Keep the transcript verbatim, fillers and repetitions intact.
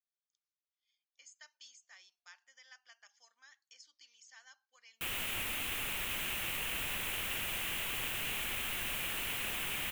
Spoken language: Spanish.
Esta pista y parte de la plataforma es utilizada por el